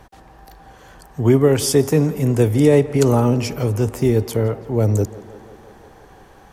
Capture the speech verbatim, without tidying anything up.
We were sitting in the V I P lounge of the theatre when the